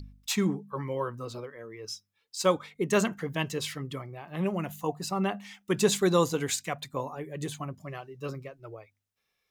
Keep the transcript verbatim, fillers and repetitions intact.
two or more of those other areas. So it doesn't prevent us from doing that. I don't want to focus on that, but just for those that are skeptical, I, I just want to point out it doesn't get in the way.